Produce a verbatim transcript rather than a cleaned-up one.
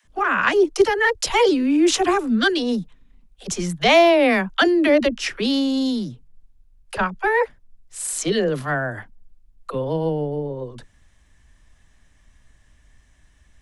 Why, did I not tell you you should have money? It is there, under the tree. Copper, silver, gold.